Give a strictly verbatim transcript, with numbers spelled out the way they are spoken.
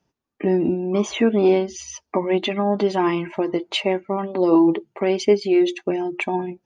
Le Mesurier's original design for the chevron load brace is used well joined.